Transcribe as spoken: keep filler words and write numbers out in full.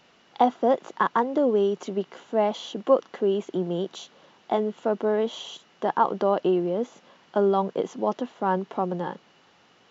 efforts are underway to refresh Boat Quay's image and refurbish the outdoor areas along its waterfront promenade